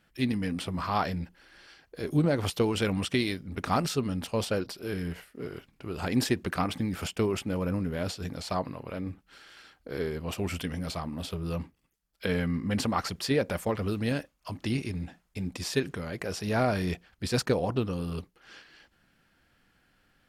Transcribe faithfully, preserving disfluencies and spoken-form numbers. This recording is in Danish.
indimellem, som har en øh, udmærket forståelse, eller måske en begrænset, men trods alt øh, øh, du ved, har indset begrænsningen i forståelsen af, hvordan universet hænger sammen, og hvordan øh, vores solsystem hænger sammen, og så videre. Øh, men som accepterer, at der er folk, der ved mere om det, end, end de selv gør. Ikke? Altså jeg, øh, hvis jeg skal ordne noget